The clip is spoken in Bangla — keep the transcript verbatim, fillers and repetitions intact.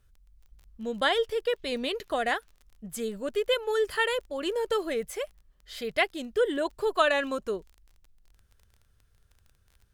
মোবাইল থেকে পেমেন্ট করা যে গতিতে মূলধারায় পরিণত হয়েছে সেটা কিন্তু লক্ষ্য করার মতো।